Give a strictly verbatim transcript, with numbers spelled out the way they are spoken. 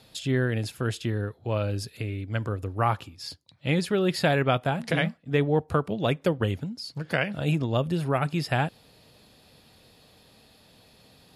year in his first year was a member of the Rockies. And he was really excited about that. Okay. You know, they wore purple like the Ravens. Okay. Uh, he loved his Rockies hat.